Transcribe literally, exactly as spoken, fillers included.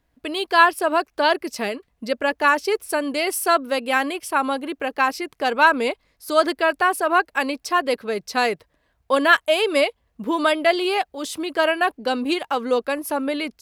टिप्पणीकारसभक तर्क छनि जे प्रकाशित सन्देशसब वैज्ञानिक सामग्री प्रकाशित करबामे शोधकर्तासभक अनिच्छा देखबैत छथि, ओना एहिमे भूमण्डलीय ऊष्मीकरणक गम्भीर अवलोकन सम्मिलित